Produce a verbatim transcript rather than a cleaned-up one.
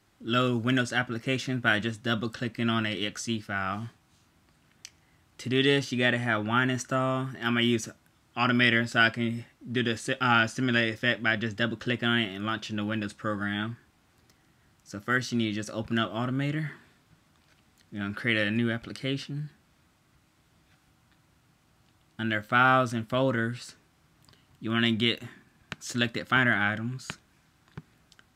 load Windows applications by just double clicking on a exe file. To do this, you gotta have Wine installed. I'm gonna use Automator so I can do the uh, simulate effect by just double clicking on it and launching the Windows program. So first you need to just open up Automator. You're gonna create a new application. Under Files and Folders, you wanna get selected Finder items.